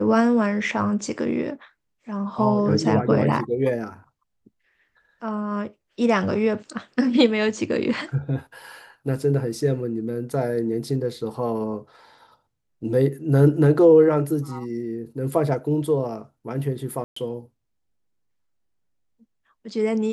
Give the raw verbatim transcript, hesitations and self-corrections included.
湾玩上几个月，然后才回来。哦、几个月呀、啊？呃，一两个月吧，也没有几个月。那真的很羡慕你们在年轻的时候，没能能够让自己能放下工作，完全去放松。我觉得你